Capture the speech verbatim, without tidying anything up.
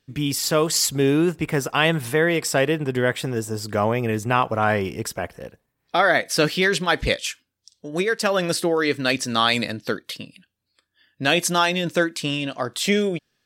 be so smooth because I am very excited in the direction this is going, and it is not what I expected. All right, so here's my pitch. We are telling the story of Knights nine and thirteen. Knights nine and thirteen are two